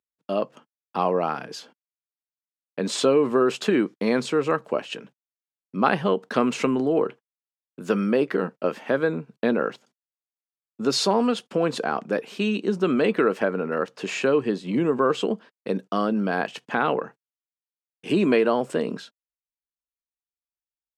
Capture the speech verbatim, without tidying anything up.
up our eyes. And so verse two answers our question. My help comes from the Lord, the maker of heaven and earth. The psalmist points out that he is the maker of heaven and earth to show his universal and unmatched power. He made all things.